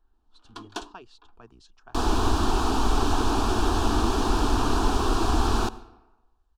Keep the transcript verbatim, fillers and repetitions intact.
was to be enticed by these attractions.